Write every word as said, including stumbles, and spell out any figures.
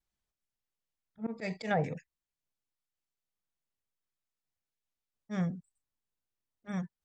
東京行ってないよ。うん、うん。